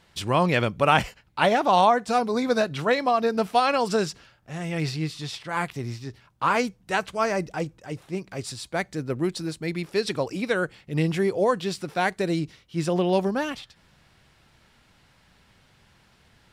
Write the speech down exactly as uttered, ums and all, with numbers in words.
It's wrong, Evan, but I, I have a hard time believing that Draymond in the finals is, eh, you know, he's, he's distracted. He's just, I, that's why I, I, I think I suspected the roots of this may be physical, either an injury or just the fact that he, he's a little overmatched.